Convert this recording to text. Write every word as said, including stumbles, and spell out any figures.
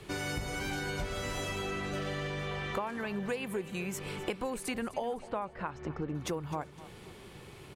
Garnering rave reviews, it boasted an all-star cast including Joan Hart,